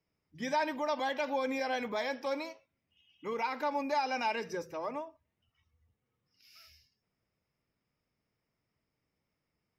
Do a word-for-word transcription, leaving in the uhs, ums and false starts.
గిదానికి కూడా బయటకు పోనీయరని భయంతో నువ్వు రాకముందే వాళ్ళని అరెస్ట్ చేస్తావా? నువ్వు